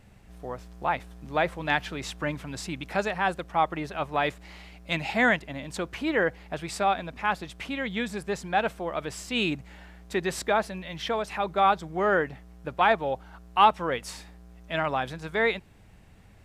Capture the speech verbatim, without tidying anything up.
forth life. Life will naturally spring from the seed because it has the properties of life inherent in it. And so Peter, as we saw in the passage, Peter uses this metaphor of a seed to discuss and, and show us how God's word, the Bible, operates in our lives. And it's a very